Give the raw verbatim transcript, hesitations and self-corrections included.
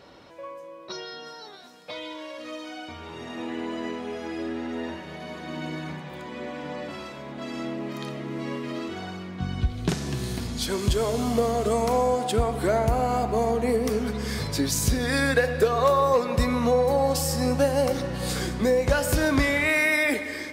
점점 멀어져 가버린 쓸쓸했던 뒷모습에 내 가슴이